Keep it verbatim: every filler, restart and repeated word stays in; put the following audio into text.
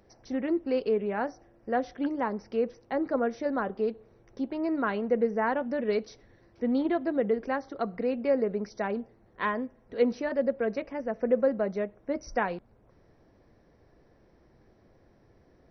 children play areas, lush green landscapes and commercial market, keeping in mind the desire of the rich, the need of the middle class to upgrade their living style and to ensure that the project has affordable budget with style.